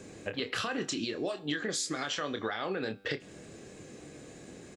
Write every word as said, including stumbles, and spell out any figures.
You cut it to eat it. What? You're gonna smash it on the ground and then pick